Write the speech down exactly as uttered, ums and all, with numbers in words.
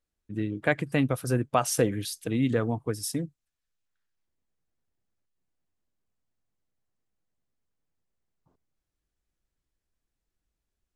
De, o que é que tem para fazer de passeios, trilha, alguma coisa assim?